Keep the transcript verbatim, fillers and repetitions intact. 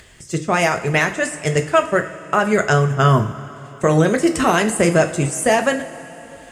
to try out your mattress in the comfort of your own home. For a limited time, save up to seven